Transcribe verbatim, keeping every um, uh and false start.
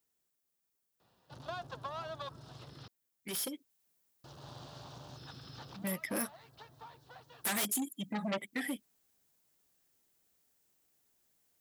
At the bottom of... Ici? D'accord. Par ici, c'est par mètre carré.